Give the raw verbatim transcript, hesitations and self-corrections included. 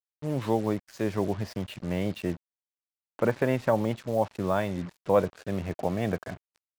Um jogo aí que você jogou recentemente, preferencialmente um offline de história que você me recomenda, cara?